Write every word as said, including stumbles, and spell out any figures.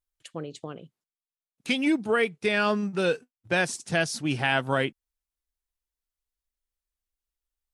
twenty twenty. Can you break down the best tests we have right